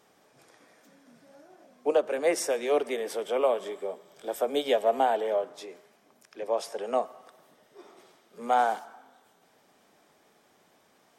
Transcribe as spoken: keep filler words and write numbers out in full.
Una premessa di ordine sociologico: la famiglia va male oggi, le vostre no, ma